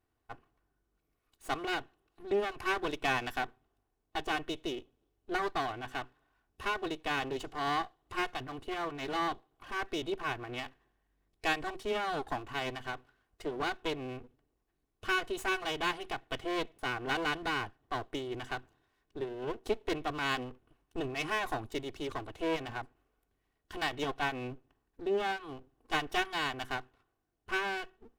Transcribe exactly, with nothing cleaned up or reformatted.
สำหรับเรื่องภาคบริการนะครับอาจารย์ปิติเล่าต่อนะครับภาคบริการโดยเฉพาะภาคการท่องเที่ยวในรอบห้าปีที่ผ่านมาเนี้ยการท่องเที่ยวของไทยนะครับถือว่าเป็นภาคที่สร้างรายได้ให้กับประเทศสามล้านล้านบาทต่อปีนะครับหรือคิดเป็นประมาณหนึ่งในห้าของ จี ดี พี ของประเทศนะครับขณะเดียวกันเรื่องการจ้างงานนะครับภาค